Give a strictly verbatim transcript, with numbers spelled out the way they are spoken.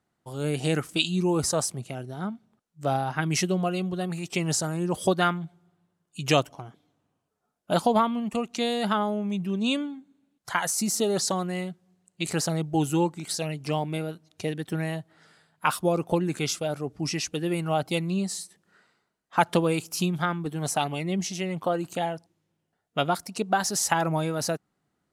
حرفه‌ای رو احساس می‌کردم و همیشه دنبال این بودم که چین رسانه‌ای رو خودم ایجاد کنم. ولی خب همونطور که هممون میدونیم تأسیس رسانه، یک رسانه بزرگ، یک رسانه جامع که بتونه اخبار کل کشور رو پوشش بده به این راحتی نیست. حتی با یک تیم هم بدون سرمایه نمیشه چنین کاری کرد. و وقتی که بحث سرمایه وسط